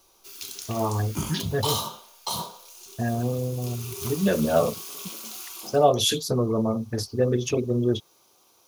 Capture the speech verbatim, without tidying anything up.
Aa. Ee, bilmiyorum ya. Sen alışıksın o zaman. Eskiden beri çok dinliyorsun.